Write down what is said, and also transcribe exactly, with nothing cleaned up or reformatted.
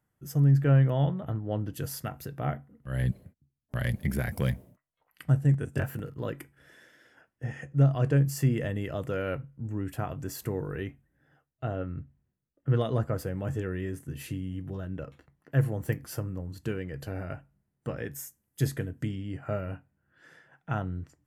that something's going on, and Wanda just snaps it back. Right, right, exactly. I think there's definite, like, that I don't see any other route out of this story. Um, I mean, like like I say, my theory is that she will end up, everyone thinks someone's doing it to her, but it's just going to be her. And